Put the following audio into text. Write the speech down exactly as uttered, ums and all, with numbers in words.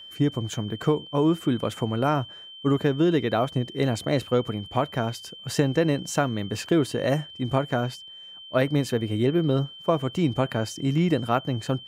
fire punktum d k og udfylde vores formular, hvor du kan vedlægge et afsnit eller smagsprøve på din podcast og sende den ind sammen med en beskrivelse af din podcast, og ikke mindst hvad vi kan hjælpe med for at få din podcast i lige den retning, som